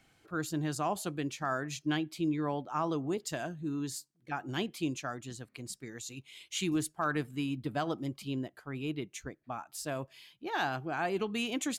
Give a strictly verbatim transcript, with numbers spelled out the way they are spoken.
person has also been charged, nineteen-year-old Alawita, who's got nineteen charges of conspiracy. She was part of the development team that created TrickBot. So yeah, it'll be interesting